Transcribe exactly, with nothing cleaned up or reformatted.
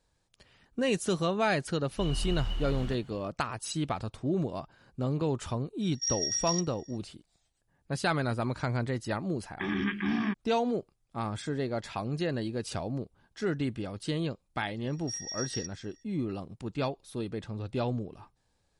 内侧和外侧的缝隙呢，要用这个大漆把它涂抹，能够成一斗方的物体。那下面呢，咱们看看这几样木材啊。雕木啊，是这个常见的一个乔木，质地比较坚硬，百年不腐，而且呢是遇冷不雕，所以被称作雕木了。